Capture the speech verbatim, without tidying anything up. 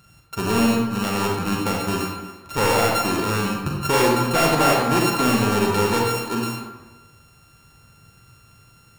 to win, and then we'll be defensive, proactive. And so talk about this game a little bit.